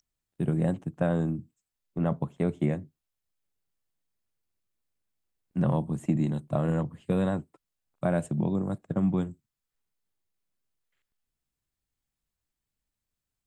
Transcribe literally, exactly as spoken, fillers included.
pero que antes estaba en un apogeo gigante. No, pues City no estaba en un apogeo tan alto. Para hace poco nomás eran buenos.